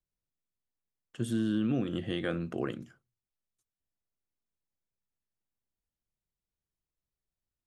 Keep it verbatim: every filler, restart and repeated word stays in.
就是慕尼黑跟柏林。